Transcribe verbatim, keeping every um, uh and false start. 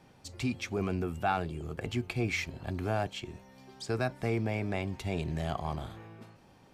teach women the value of education and virtue so that they may maintain their honor.